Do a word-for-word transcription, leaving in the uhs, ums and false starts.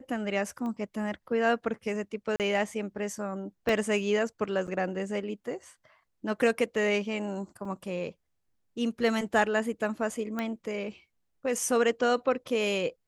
tendrías como que tener cuidado porque ese tipo de ideas siempre son perseguidas por las grandes élites. No creo que te dejen como que implementarlas así tan fácilmente, pues sobre todo porque